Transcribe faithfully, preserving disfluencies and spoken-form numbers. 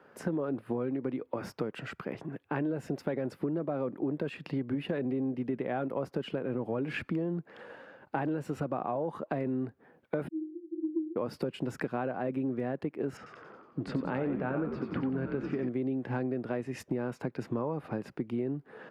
Zimmer und wollen über die Ostdeutschen sprechen. Anlass sind zwei ganz wunderbare und unterschiedliche Bücher, in denen die D D R und Ostdeutschland eine Rolle spielen. Anlass ist aber auch ein öffentliches Ostdeutschen, das gerade allgegenwärtig ist und zum einen damit zu tun hat, dass wir in wenigen Tagen den dreißigsten Jahrestag des Mauerfalls begehen